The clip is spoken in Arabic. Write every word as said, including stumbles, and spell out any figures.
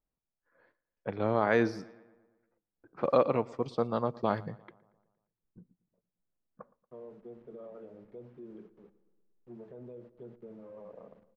اللي هو عايز في أقرب فرصة إن أنا أطلع هناك. اه بجد، لا يعني بجد المكان ده بجد أنا